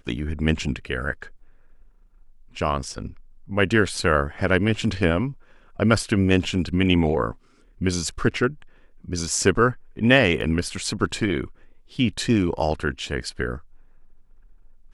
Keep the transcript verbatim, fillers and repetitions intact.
that you had mentioned Garrick. Johnson. My dear sir, had I mentioned him, I must have mentioned many more. Missus Pritchard, Missus Cibber, nay, and Mister Cibber too. He too altered Shakespeare.